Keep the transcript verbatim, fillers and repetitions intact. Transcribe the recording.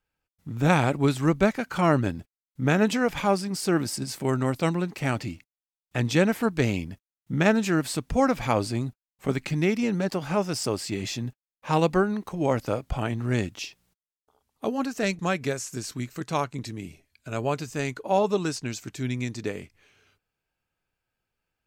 That was Rebecca Carmen, Manager of Housing Services for Northumberland County, and Jennifer Bain, Manager of Supportive Housing for the Canadian Mental Health Association, Haliburton, Kawartha, Pine Ridge. I want to thank my guests this week for talking to me, and I want to thank all the listeners for tuning in today.